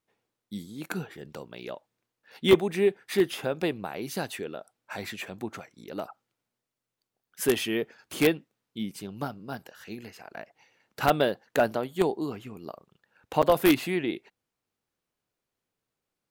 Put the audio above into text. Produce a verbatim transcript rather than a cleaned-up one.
一个人都没有，也不知是全被埋下去了，还是全部转移了。此时天已经慢慢的黑了下来，他们感到又饿又冷，跑到废墟里